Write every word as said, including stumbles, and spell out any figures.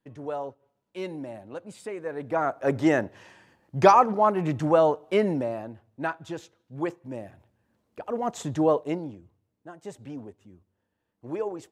to dwell in man. Let me say that again. God wanted to dwell in man, not just with man. God wants to dwell in you, not just be with you. We always